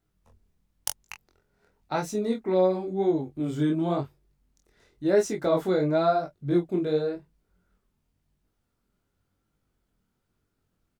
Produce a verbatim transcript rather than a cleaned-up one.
Asini klɔ wo nzue nua yesi kafue nga bekunde